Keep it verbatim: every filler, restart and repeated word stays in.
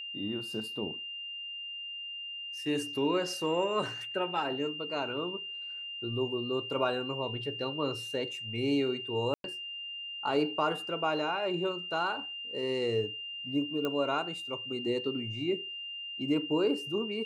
E o sextou? Sextou é só trabalhando pra caramba. Eu não, não trabalhando normalmente até umas sete e meia, oito horas. Aí paro de trabalhar e jantar. É, ligo com minha namorada, a gente troca uma ideia todo dia. E depois dormir.